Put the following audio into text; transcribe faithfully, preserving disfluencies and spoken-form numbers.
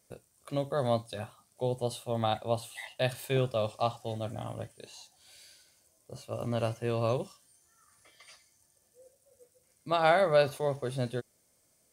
knokker, want ja, gold was voor mij was echt veel te hoog, achthonderd namelijk, dus dat is wel inderdaad heel hoog. Maar bij het vorige potje natuurlijk